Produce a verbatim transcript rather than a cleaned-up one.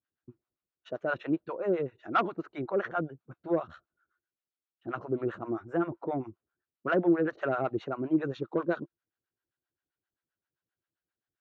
שהצד השני טועה, שאנחנו צודקים, כל אחד בטוח שאנחנו במלחמה. זה המקום, אולי במולדת של הרבי, של המנהיג הזה שכל כך